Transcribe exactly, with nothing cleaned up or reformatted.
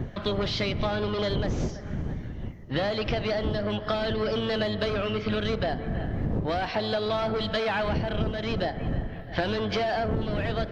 الشيطان من المس، ذلك بأنهم قالوا إنما البيع مثل الربا، وأحل الله البيع وحرم الربا، فمن جاءه موعظة